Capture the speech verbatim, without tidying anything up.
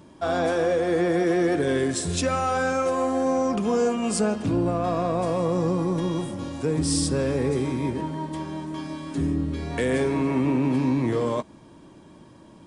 Brightest child wins at love, they say. In